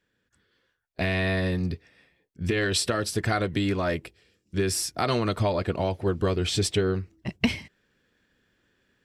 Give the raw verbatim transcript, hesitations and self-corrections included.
And there starts to kind of be like this, I don't want to call it like an awkward brother sister